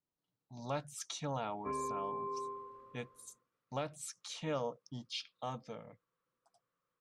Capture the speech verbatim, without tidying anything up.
Let's kill ourselves. It's let's kill each other.